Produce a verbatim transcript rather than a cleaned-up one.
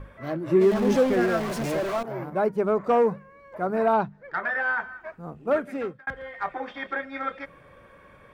Že je nemůžou jinak, dajte velkou, kamera. Kamera. No, vlci. A pouštěj první vlky.